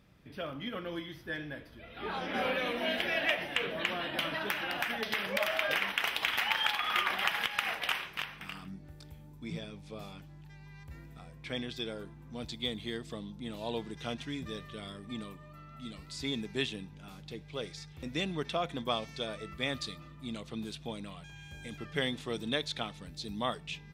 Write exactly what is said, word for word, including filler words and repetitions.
And tell them you don't know who you're standing next to. You don't know who you're standing next to. All right, John. I'll see you again tomorrow. Um, we have uh, uh, trainers that are once again here from you know all over the country that are you know you know seeing the vision uh, take place. And then we're talking about uh, advancing you know from this point on and preparing for the next conference in March.